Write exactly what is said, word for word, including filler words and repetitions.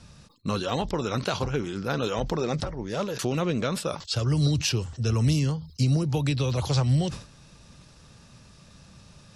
Nos llevamos por delante a Jorge Vilda y nos llevamos por delante a Rubiales. Fue una venganza. Se habló mucho de lo mío y muy poquito de otras cosas. Muy